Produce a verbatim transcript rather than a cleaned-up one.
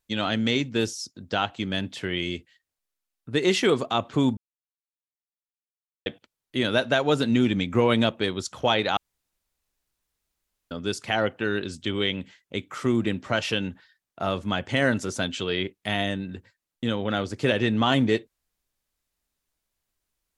you know, I made this documentary. The issue of Apu, you know, that, that wasn't new to me. Growing up, it was quite obvious. You know, this character is doing a crude impression of my parents, essentially. And, you know, when I was a kid, I didn't mind it.